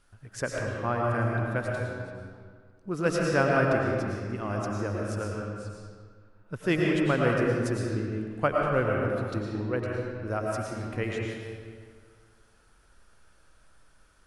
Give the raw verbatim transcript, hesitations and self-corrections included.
except on high family festivals, was letting down my dignity in the eyes of the other servants, a thing which my lady considered me quite prone enough to do already without seeking occasion.